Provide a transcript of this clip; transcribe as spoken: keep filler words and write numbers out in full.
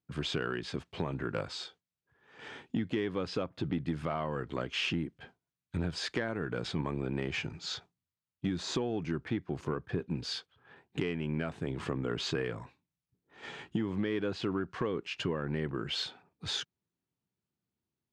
adversaries have plundered us. You gave us up to be devoured like sheep, and have scattered us among the nations. You sold your people for a pittance, gaining nothing from their sale. You have made us a reproach to our neighbors,